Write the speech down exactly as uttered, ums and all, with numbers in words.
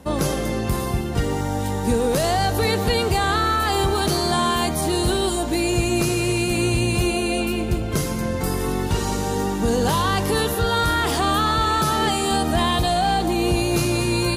You're everything I would like to be. Well, I could fly higher than an eagle.